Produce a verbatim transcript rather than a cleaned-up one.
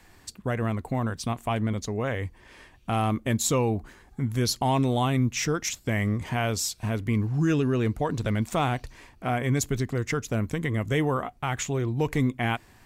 right around the corner. It's not five minutes away. Um, and so this online church thing has has been really, really important to them. In fact, uh, in this particular church that I'm thinking of, they were actually looking at